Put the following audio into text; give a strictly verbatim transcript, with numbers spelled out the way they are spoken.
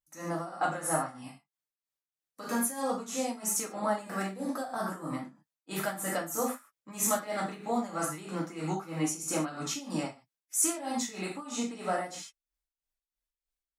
образования. Потенциал обучаемости у маленького ребенка огромен. И в конце концов, несмотря на препоны, воздвигнутые буквенной системой обучения, все раньше или позже переворачивают.